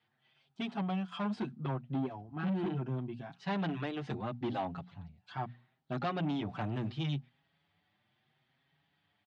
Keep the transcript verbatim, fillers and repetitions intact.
ยิ่งทำให้เขารู้สึกโดดเดี่ยวมากขึ้นกว่าเดิมอีกอะใช่มันไม่รู้สึกว่า belong กับใครครับแล้วก็มันมีอยู่ครั้งหนึ่งที่